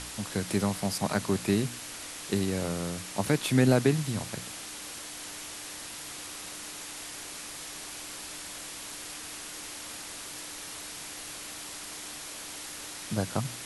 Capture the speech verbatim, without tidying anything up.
Donc euh, tes enfants sont à côté. Et euh, en fait, tu mènes la belle vie, en fait. D'accord.